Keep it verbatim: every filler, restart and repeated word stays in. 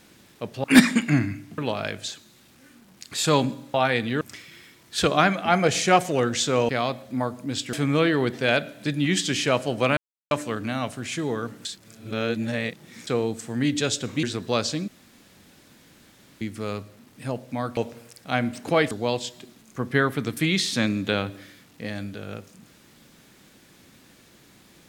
apply in your lives. So apply in your. So I'm I'm a shuffler. So okay, I'll mark Mister Familiar with that. Didn't used to shuffle, but I'm a shuffler now for sure. Uh, so for me, just to be is a blessing. We've uh, helped Mark. I'm quite well prepared for the feasts and uh, and. Uh,